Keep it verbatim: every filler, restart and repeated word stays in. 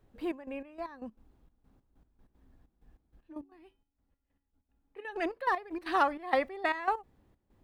พิมพ์อันนี้หรือยังรู้ไหมเรื่องนั้นกลายเป็นข่าวใหญ่ไปแล้ว